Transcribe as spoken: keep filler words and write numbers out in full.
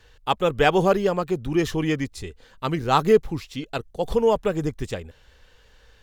আপনার ব্যবহারই আমাকে দূরে সরিয়ে দিচ্ছে। আমি রাগে ফুঁসছি আর কখনও আপনাকে দেখতে চাই না!